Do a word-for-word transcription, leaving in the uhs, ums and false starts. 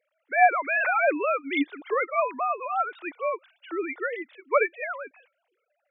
Man, oh man, I love me some Troy Polamalu, honestly, folks. Truly great. What a talent.